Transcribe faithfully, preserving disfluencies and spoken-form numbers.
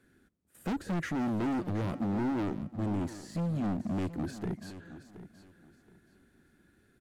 Folks actually learn a lot more when they see you make mistakes.